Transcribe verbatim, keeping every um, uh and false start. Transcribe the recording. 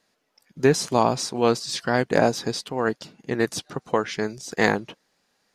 This loss was described as "historic" in its proportions and.